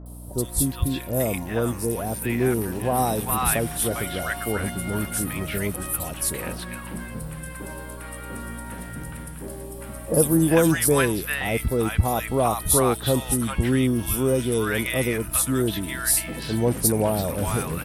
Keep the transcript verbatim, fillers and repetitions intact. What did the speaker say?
till two p m Wednesday afternoon, live with Sykes Records at four hundred Main Street in the Village of Catskill. Every Wednesday, I play pop, rock, soul, country, blues, reggae, and other obscurities, and once in a while, a hit.